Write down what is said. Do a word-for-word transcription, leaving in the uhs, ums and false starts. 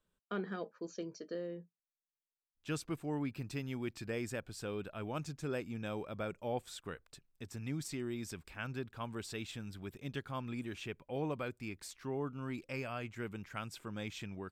unhelpful thing to do. Just before we continue with today's episode, I wanted to let you know about Offscript. It's a new series of candid conversations with Intercom leadership all about the extraordinary A I-driven transformation we're